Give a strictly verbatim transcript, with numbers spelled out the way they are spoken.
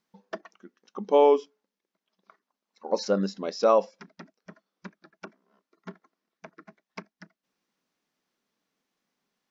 compose. I'll send this to myself.